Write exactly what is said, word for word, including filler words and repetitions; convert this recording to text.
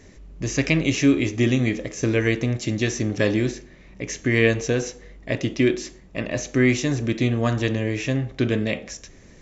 The second issue is dealing with accelerating changes in values, experiences, attitudes and aspirations between one generation to the next.